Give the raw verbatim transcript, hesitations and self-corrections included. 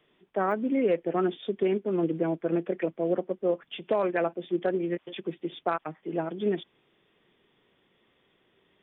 stabili, e però allo stesso tempo non dobbiamo permettere che la paura proprio ci tolga la possibilità di viverci questi spazi, l'argine